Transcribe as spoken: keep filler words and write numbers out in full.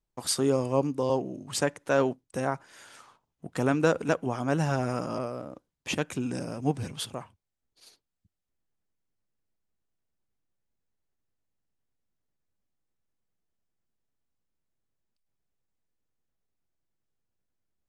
شخصية غامضة وساكتة وبتاع والكلام ده، لا وعملها بشكل مبهر بصراحة.